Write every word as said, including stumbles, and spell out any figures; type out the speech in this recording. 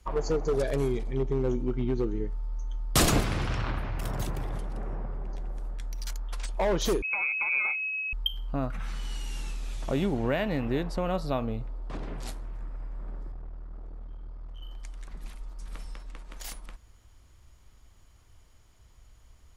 I'm gonna see if there's any anything that we can use over here. Oh shit. Huh. Oh, you ran in, dude. Someone else is on me.